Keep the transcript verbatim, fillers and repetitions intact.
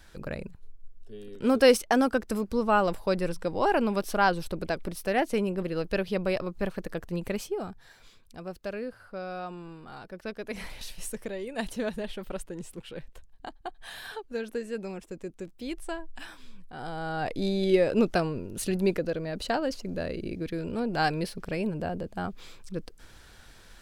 Украины. Ты... Ну, то есть оно как-то выплывало в ходе разговора, но вот сразу, чтобы так представляться, я не говорила. Во-первых, я боя... Во-первых, это как-то некрасиво, а во-вторых, эм, как только ты говоришь «Мисс Украина», тебя дальше просто не слушают. Потому что все думают, что ты тупица. Uh, и, ну, там, с людьми, которыми я общалась всегда, и говорю, ну, да, мисс Украина, да-да-да.